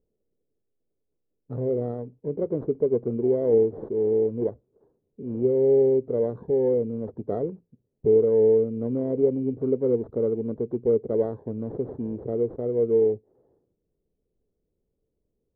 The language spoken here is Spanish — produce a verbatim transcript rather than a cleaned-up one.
Ahora, otra consulta que tendría es, eh, mira, yo trabajo en un hospital, pero no me haría ningún problema de buscar algún otro tipo de trabajo. No sé si sabes algo de